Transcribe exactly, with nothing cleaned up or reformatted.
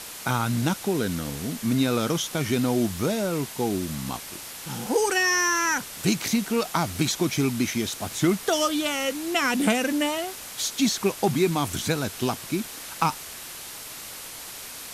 A na kolenou měl roztaženou velkou mapu. Hurá! Vykřikl a vyskočil, když je spatřil. To je nádherné! Stiskl oběma vřele tlapky a